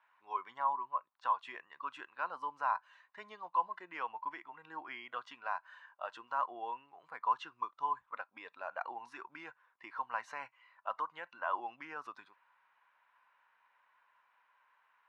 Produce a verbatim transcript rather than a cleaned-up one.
ngồi với nhau, đúng không ạ? Trò chuyện những câu chuyện khá là rôm rả. Thế nhưng có một cái điều mà quý vị cũng nên lưu ý, đó chính là uh, chúng ta uống cũng phải có chừng mực thôi. Và đặc biệt là đã uống rượu bia thì không lái xe. uh, Tốt nhất là uống bia rồi thì chúng